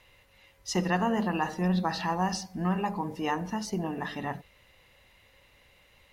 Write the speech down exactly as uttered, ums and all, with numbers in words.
Se trata de relaciones basadas no en la confianza sino en la jerarquía.